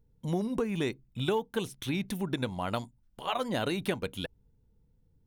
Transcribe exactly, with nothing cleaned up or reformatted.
മുംബൈയിലെ local street ഫുഡിന്റെ മണം പറഞ്ഞറിയിക്കാൻ പറ്റില്ല.